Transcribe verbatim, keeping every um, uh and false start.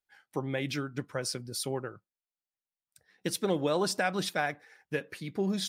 for major depressive disorder. It's been a well-established fact that people who